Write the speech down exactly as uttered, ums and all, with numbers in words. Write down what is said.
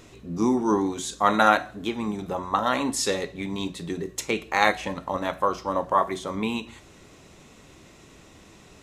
gurus are not giving you the mindset you need to do to take action on that first rental property. So me